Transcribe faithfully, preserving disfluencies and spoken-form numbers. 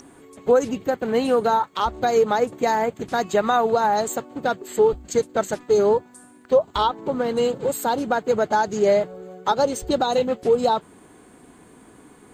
कोई दिक्कत नहीं होगा। आपका ई एम आई क्या है, कितना जमा हुआ है, सब कुछ आप सोच चेक कर सकते हो। तो आपको मैंने वो सारी बातें बता दी है। अगर इसके बारे में कोई आप